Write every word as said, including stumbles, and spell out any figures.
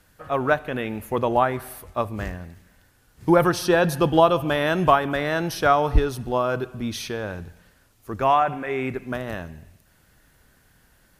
a reckoning for the life of man. Whoever sheds the blood of man, by man shall his blood be shed. For God made man